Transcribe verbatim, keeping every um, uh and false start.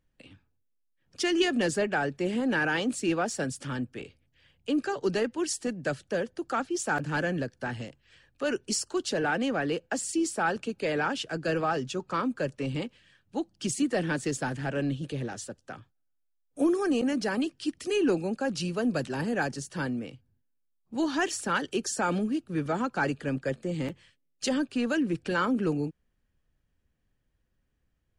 चलिए अब नजर डालते हैं नारायण सेवा संस्थान पे। इनका उदयपुर स्थित दफ्तर तो काफी साधारण लगता है, पर इसको चलाने वाले अस्सी साल के कैलाश अग्रवाल जो काम करते हैं वो किसी तरह से साधारण नहीं कहला सकता। उन्होंने न जाने कितने लोगों का जीवन बदला है राजस्थान में। वो हर साल एक सामूहिक विवाह कार्यक्रम करते हैं जहां केवल विकलांग लोगों